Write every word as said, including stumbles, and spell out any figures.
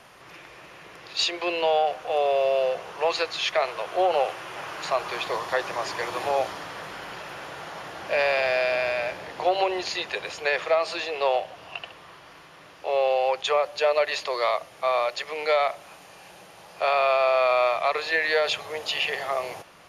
新聞の論説主幹の大野さんという人が書いてますけれども、えー、拷問についてですね、フランス人のジャーナリストがあ自分があアルジェリア植民地批判